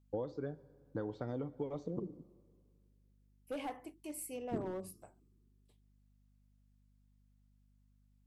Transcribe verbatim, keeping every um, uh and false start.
¿Postre? ¿Le gustan a los postres? Fíjate que sí le gusta.